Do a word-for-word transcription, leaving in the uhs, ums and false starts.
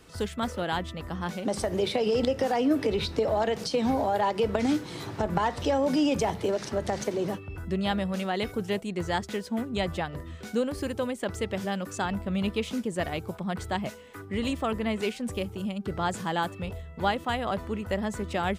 सुषमा स्वराज ने कहा है, मैं संदेशा यही लेकर आई हूँ कि रिश्ते और अच्छे हों और आगे बढ़ें, और बात क्या होगी ये जाते वक्त पता चलेगा। दुनिया में होने वाले कुदरती डिजास्टर्स हों या जंग, दोनों सूरतों में सबसे पहला नुकसान कम्युनिकेशन के जराये को पहुंचता है। रिलीफ ऑर्गेनाइजेशंस कहती हैं कि बाज़ हालात में वाईफाई और पूरी तरह से चार्ज